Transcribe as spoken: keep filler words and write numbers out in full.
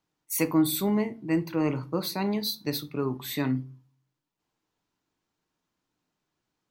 Se consume dentro de los dos años de su producción.